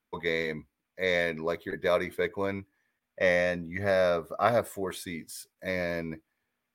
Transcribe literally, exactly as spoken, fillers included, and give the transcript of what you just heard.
game, and like you're at Dowdy Ficklin, and you have I have four seats, and